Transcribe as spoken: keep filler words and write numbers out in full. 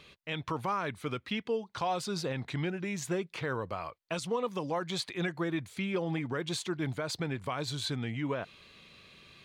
and provide for the people, causes, and communities they care about. As one of the largest integrated fee-only registered investment advisors in the U S